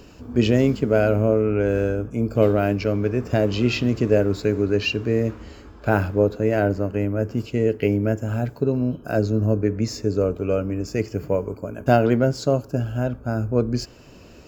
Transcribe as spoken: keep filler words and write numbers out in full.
به جای اینکه به هر حال این کار رو انجام بده، ترجیحش اینه که در روزهای گذشته به پهپادهای ارزان قیمتی که قیمت هر کدوم از اونها به بیست هزار دلار میرسه اکتفا بکنه. تقریبا ساخت هر پهپاد بیست